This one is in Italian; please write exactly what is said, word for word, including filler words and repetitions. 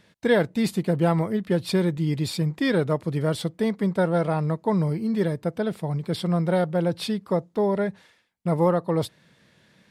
Tre artisti che abbiamo il piacere di risentire dopo diverso tempo interverranno con noi in diretta telefonica. Sono Andrea Bellacicco, attore, lavora con lo